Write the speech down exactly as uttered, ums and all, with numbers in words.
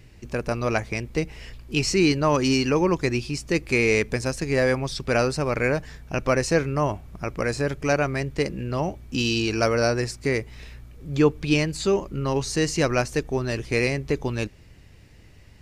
tratando a la gente. Y sí, no, y luego lo que dijiste que pensaste que ya habíamos superado esa barrera, al parecer no, al parecer claramente no, y la verdad es que yo pienso, no sé si hablaste con el gerente, con el